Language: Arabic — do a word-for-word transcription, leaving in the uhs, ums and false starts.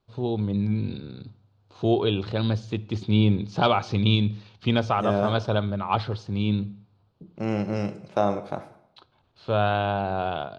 فوق من فوق الخمس ست سنين سبع سنين، في ناس اعرفها يا مثلا من عشر سنين. امم فاهمك فاهم. ف